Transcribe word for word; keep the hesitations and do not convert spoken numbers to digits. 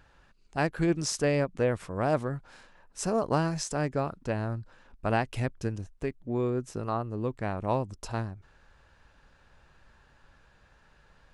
I couldn't stay up there forever, so at last I got down, but I kept in the thick woods and on the lookout all the time.